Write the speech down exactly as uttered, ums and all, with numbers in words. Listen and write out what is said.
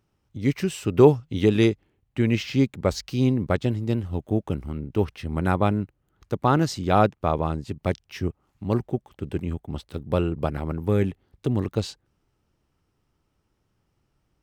یہِ چھُ سُہ دۄہ ییٚلہِ ٹیٛونِشیاہٕکۍ بسکیٖن بچن ہٕنٛدٮ۪ن حقوٗقن ہُنٛد دۄہ چھِ مناوان تہٕ پانس یاد پاوان زِ بچہٕ چھِ مُلکُک تہٕ دُنیاہُک مستقبل بناون وٲلۍ تہٕ مُلکس